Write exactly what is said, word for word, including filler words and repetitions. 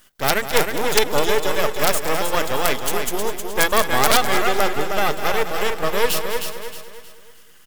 કારણ કે હું જે કોલેજ અને અભ્યાસક્રમોમાં જવા ઈચ્છું છું તેમાં મારા મેળવેલા ગુણના આધારે મને પ્રવેશ